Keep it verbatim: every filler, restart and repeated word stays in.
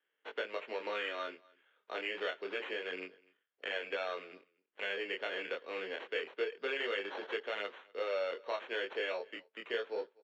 spend much more money on on user acquisition, and and um, and I think they kind of ended up owning that space. But but anyway, this is a kind of uh, cautionary tale. Be be careful